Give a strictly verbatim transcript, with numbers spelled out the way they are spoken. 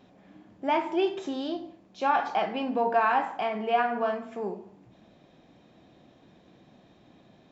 Leslie Kee George Edwin Bogaars and Liang Wenfu